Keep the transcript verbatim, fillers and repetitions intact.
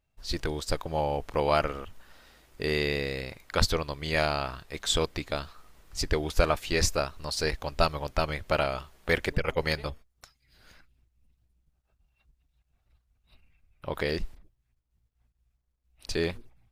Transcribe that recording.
Si te gusta como probar eh, gastronomía exótica, si te gusta la fiesta, no sé, contame, contame para ver qué te recomiendo. Ok, sí.